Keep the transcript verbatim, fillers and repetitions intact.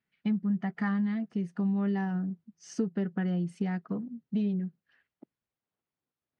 en Punta Cana, que es como la súper paradisiaco, divino.